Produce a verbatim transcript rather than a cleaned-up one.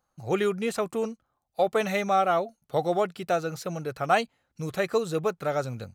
हलीवुडनि सावथुन "अपेनहाइमार" आव भगवद गीताजों सोमोन्दो थानाय नुथाइखौ जोबोद रागा जोंदों।